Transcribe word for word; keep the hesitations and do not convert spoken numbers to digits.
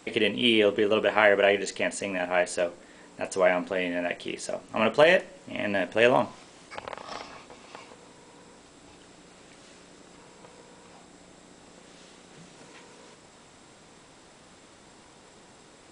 Make it in E, it'll be a little bit higher, but I just can't sing that high, so that's why I'm playing in that key. So I'm going to play it and uh, play along.